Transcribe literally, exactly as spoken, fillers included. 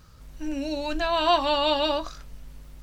Monarch